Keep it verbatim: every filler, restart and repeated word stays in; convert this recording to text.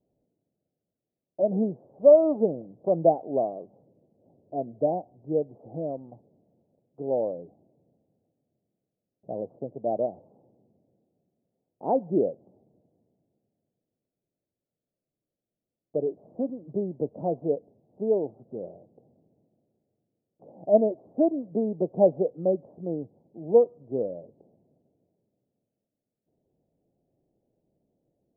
And he's serving from that love. And that gives him glory. Now let's think about us. I give. But it shouldn't be because it feels good. And it shouldn't be because it makes me look good.